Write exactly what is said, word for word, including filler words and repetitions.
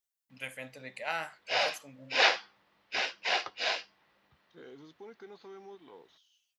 referente de que, ah, ¿qué pasa con Google? Se, se supone que no sabemos los